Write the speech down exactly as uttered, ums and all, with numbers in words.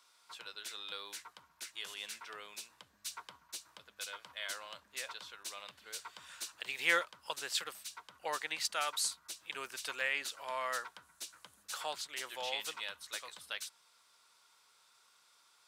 sort of there's a low alien drone with a bit of air on it, yeah. just sort of running through it. And you can hear on the sort of organy stabs, you know, the delays are constantly They're evolving. Changing, yeah, it's like, it's like